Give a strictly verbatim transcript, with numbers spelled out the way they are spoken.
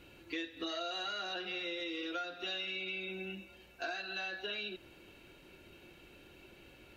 كالطاهرتين اللتين